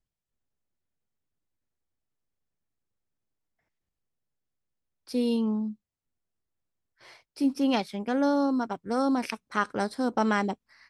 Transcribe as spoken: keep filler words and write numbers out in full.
จริง จริงๆอ่ะฉันก็เริ่มมาแบบเริ่มมาสักพักแล้วเธอประมาณแบบ